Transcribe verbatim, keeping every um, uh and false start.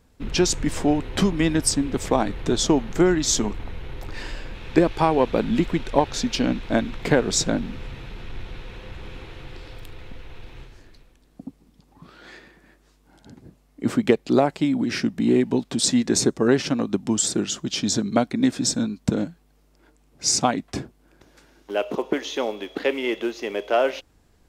just before two minutes in the flight, so very soon. They are powered by liquid oxygen and kerosene. If we get lucky, we should be able to see the separation of the boosters, which is a magnificent uh, sight. La propulsion du premier et deuxième étage.